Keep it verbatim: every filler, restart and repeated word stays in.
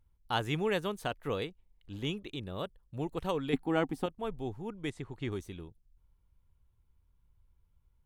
আজি মোৰ এজন ছাত্ৰই লিংকডইনত মোৰ কথা উল্লেখ কৰাৰ পিছত মই বহুত বেছি সুখী হৈছিলোঁ।